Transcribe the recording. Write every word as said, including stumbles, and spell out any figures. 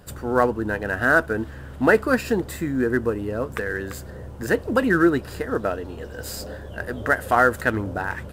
It's probably not going to happen. My question to everybody out there is, does anybody really care about any of this? Uh, Brett Favre coming back.